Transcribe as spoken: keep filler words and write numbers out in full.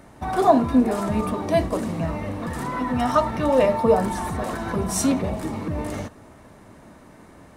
부산 같은 경우는 조퇴했거든요. 그냥 학교에 거의 안 있었어요. 거의 집에.